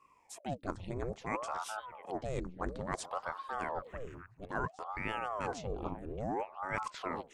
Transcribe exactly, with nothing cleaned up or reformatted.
Speak of Hingham churches. Indeed, one cannot speak of Hingham without the mere mention of the New Earth Church.